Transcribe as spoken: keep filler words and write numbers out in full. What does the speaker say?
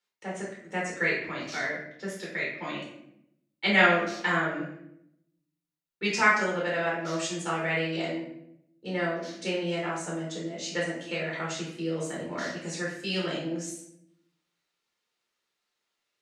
That's a that's a great point, Barb. Just a great point. I know, um, we talked a little bit about emotions already, and, you know, Jamie had also mentioned that she doesn't care how she feels anymore because her feelings